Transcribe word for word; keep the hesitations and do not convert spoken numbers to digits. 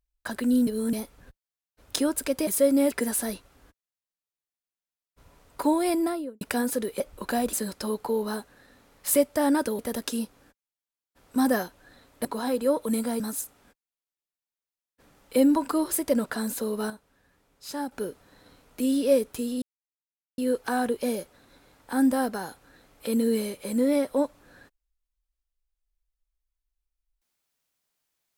確認で運営。気をつけて エスエヌエス ください。講演内容に関するお返りの投稿は、セッターなどをいただき、まだご配慮をお願いします。演目を伏せての感想は、シャープ ディーエーティーユーアールエー アンダーバー エヌエーエヌエー を